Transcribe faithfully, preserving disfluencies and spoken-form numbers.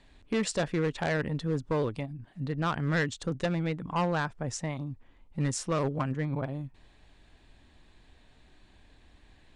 Here Stuffy retired into his bowl again, and did not emerge till Demi made them all laugh by saying, in his slow, wondering way,